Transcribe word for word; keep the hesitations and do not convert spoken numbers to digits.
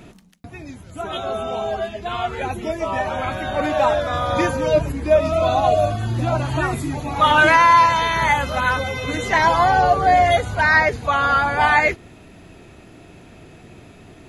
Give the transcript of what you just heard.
We are going there, we are still coming back. This road today is for us. Do you understand? Forever, we shall always fight for right.